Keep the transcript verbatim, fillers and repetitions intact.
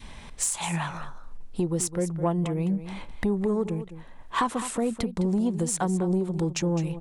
Sarah, he whispered, wondering, bewildered, half afraid to believe this unbelievable joy.